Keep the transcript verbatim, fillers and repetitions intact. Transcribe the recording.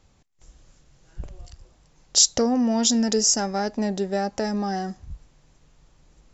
что можно нарисовать на девятое мая